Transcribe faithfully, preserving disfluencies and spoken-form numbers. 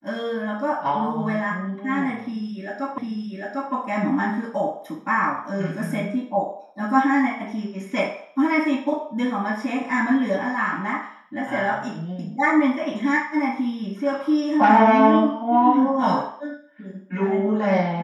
เออแล้วก็อ๋อดูเวลาห้านาทีแล้วก็พีแล้วก็โปรแกรมของมันคืออบถูกเปล่าเอออืมอืมก็เซตที่อบแล้วก็ห้านาทีเสร็จพอห้านาทีปุ๊บดึงออกมาเช็คอ่ะมันเหลืองอล่ามแล้วแล้วอ่เสร็จแล้วอีกาอีกด้านหนึ่งก็อีกห้านาทีเสื้อพี่ทำอ๋ไมไม่ไม่รู้อพี่ของเขาหรืออะรู้ไรแล้